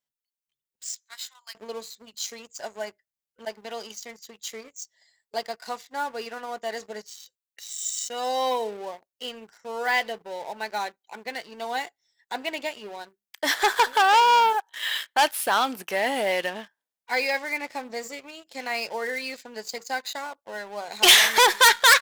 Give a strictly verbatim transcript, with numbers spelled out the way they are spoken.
special like little sweet treats of like like Middle Eastern sweet treats, like a kufna, but you don't know what that is, but it's so incredible. Oh my God. I'm gonna, you know what? I'm gonna get you one. I'm gonna get you one. That sounds good. Are you ever gonna come visit me? Can I order you from the TikTok shop or what? How long is it?